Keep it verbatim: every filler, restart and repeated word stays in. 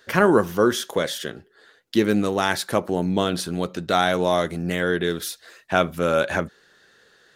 Kind of reverse question, given the last couple of months and what the dialogue and narratives have uh, have